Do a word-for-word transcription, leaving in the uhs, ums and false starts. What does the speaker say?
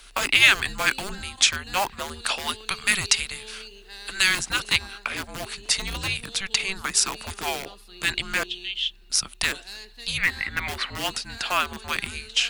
I am, in my own nature, not melancholic but meditative, and there is nothing I have more continually entertained myself withal than imaginations of death, even in the most wanton time of my age.